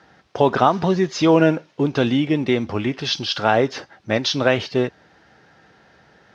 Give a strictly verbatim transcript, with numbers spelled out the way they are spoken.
Programmpositionen unterliegen dem politischen Streit Menschenrechte